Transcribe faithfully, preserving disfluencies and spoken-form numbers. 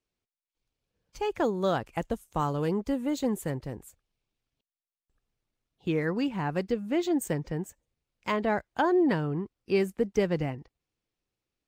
Take a look at the following division sentence. Here we have a division sentence, and our unknown is the dividend.